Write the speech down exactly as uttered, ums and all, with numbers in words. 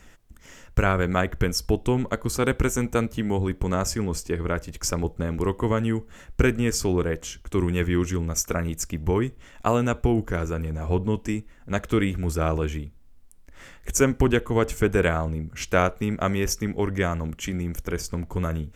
Práve Mike Pence potom, ako sa reprezentanti mohli po násilnostiach vrátiť k samotnému rokovaniu, predniesol reč, ktorú nevyužil na stranícky boj, ale na poukázanie na hodnoty, na ktorých mu záleží. Chcem poďakovať federálnym, štátnym a miestnym orgánom činným v trestnom konaní